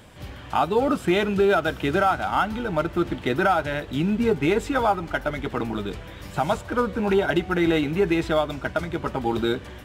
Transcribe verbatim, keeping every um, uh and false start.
அதோடு சேர்ந்து அதற்கு எதிராக ஆங்கில மருத்துவத்திற்கு எதிராக இந்திய தேசியவாதம் கட்டமைக்கப்படும் பொழுது, சமஸ்கிருதத்தினுடைய அடிப்படையில் இந்திய தேசியவாதம் கட்டமைக்கப்பட்ட பொழுது